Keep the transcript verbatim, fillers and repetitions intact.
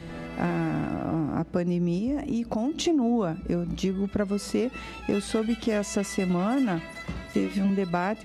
a, a pandemia e continua. Eu digo para você, eu soube que essa semana teve um debate